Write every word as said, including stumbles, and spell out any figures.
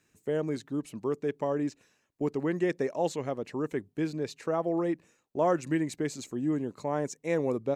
families, groups, and birthday parties. But with the Wingate, they also have a terrific business travel rate, large meeting spaces for you and your clients, and one of the